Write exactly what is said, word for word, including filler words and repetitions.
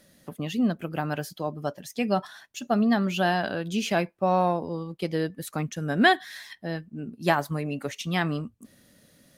również inne programy Resetu Obywatelskiego. Przypominam, że dzisiaj, po kiedy skończymy my, ja z moimi gościniami,